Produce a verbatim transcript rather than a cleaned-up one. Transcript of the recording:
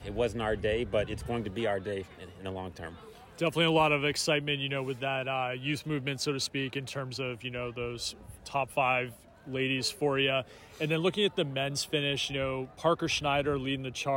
It wasn't our day, but it's going to be our day in, in the long term. Definitely a lot of excitement, you know, with that uh, youth movement, so to speak, in terms of, you know, those top five ladies for you. And then looking at the men's finish, you know, Parker Schneider leading the charge.